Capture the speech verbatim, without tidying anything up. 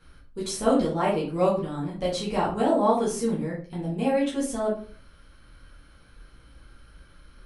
which so delighted Grognon that she got well all the sooner, and the marriage was celebrated.